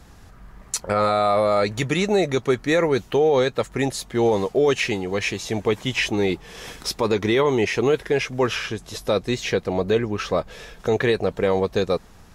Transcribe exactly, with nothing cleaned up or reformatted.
э, гибридный джи пи один, то это, в принципе, он очень вообще симпатичный, с подогревами еще. Но это, конечно, больше шестисот тысяч, эта модель вышла. Конкретно прям вот этот